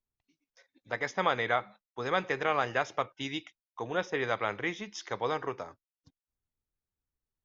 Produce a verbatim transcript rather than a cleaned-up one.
D'aquesta manera, podem entendre l'enllaç peptídic com una sèrie de plans rígids que poden rotar.